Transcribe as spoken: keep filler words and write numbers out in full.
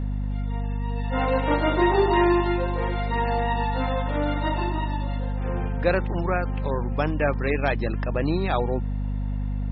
gara xumura torban dabreerraa jalqabanii Awurooppaa